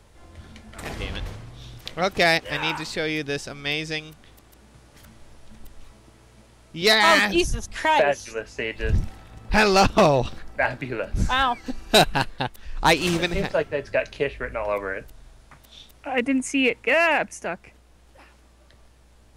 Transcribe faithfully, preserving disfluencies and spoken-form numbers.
Damn it. Okay, yeah. I need to show you this amazing... Yes! Oh, Jesus Christ! Fabulous, Sages. Hello! Fabulous. Wow. I even... It seems like it's got Kish written all over it. I didn't see it. Yeah, I'm stuck.